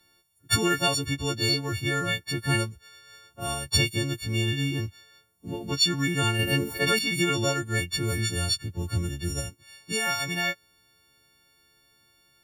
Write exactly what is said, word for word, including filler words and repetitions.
two hundred thousand people a day were here, right, to kind of uh, take in the community. And well, what's your read on it? And I'd like you to give it a letter grade, too. I usually ask people coming to do that. Yeah, I mean, I...